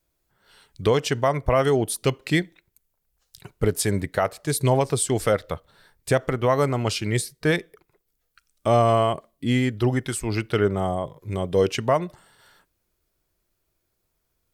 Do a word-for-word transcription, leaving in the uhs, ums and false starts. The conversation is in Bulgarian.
Deutsche Bahn правил отстъпки пред синдикатите с новата си оферта. Тя предлага на машинистите а, и другите служители на, на Deutsche Bahn